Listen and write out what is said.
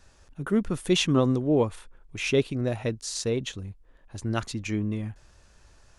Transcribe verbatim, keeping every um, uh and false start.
A group of fishermen on the wharf were shaking their heads sagely as Natty drew near.